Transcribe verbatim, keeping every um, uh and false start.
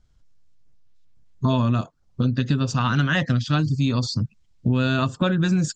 اه لا، فانت كده صح، انا معاك، انا اشتغلت فيه اصلا. وافكار البيزنس